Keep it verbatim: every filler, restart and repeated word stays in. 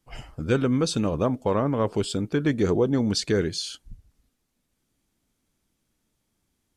D alemmas neɣ d ameqqran ɣef usentel i yehwan i umeskar-is.